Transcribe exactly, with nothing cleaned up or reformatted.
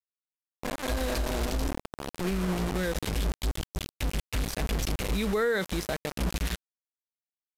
We were a few seconds. You were a few seconds.